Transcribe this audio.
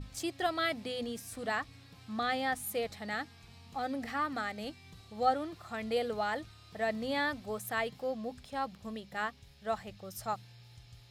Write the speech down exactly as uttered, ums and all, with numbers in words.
चित्रमा डेनी सुरा, माया सेठना, अनघा माने, वरुण खण्डेलवाल र नेहा गोसाईको मुख्य भूमिका रहेको छ।